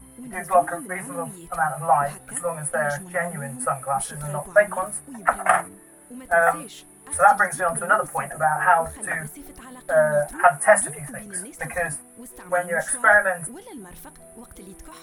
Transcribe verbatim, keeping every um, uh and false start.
You've got a reasonable amount of light as long as they're genuine sunglasses and not fake ones. Um, so that brings me on to another point about how to uh, how to test a few things, because when you experiment